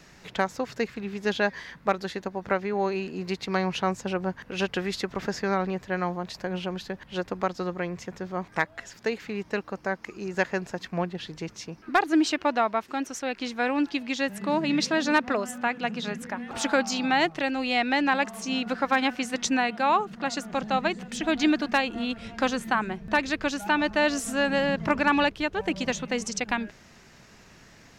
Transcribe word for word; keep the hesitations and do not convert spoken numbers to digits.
czasów. W tej chwili widzę, że bardzo się to poprawiło i, i dzieci mają szansę, żeby rzeczywiście profesjonalnie trenować, także myślę, że to bardzo dobra inicjatywa. Tak, w tej chwili tylko tak i zachęcać młodzież i dzieci. Bardzo mi się podoba, w końcu są jakieś warunki w Giżycku i myślę, że na plus, tak, dla Giżycka. Przychodzimy, trenujemy na lekcji wychowania fizycznego w klasie sportowej, przychodzimy tutaj i korzystamy. Także korzystamy też z programu lekkiej atletyki też tutaj z dzieciakami.